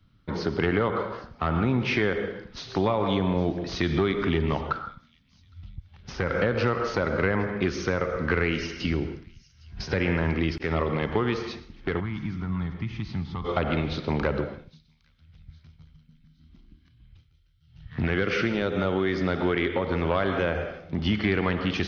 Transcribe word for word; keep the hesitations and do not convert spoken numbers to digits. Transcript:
прилег, а нынче стлал ему седой клинок. Сэр Эджер, сэр Грэм и сэр Грей Стил. Старинная английская народная повесть, впервые изданная в тысяча семьсот одиннадцатом году. На вершине одного из Нагорий Оденвальда, дикой романтической